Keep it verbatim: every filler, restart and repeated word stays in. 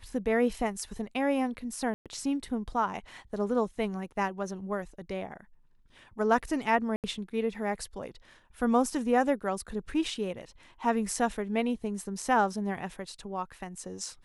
the berry fence with an airy unconcern which seemed to imply that a little thing like that wasn't worth a dare. Reluctant admiration greeted her exploit, for most of the other girls could appreciate it, having suffered many things themselves in their efforts to walk fences.